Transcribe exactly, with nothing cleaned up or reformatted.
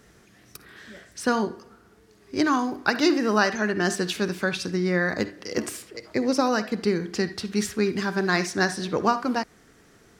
So, you know, I gave you the lighthearted message for the first of the year. It, it's, it was all I could do to, to be sweet and have a nice message, but welcome back.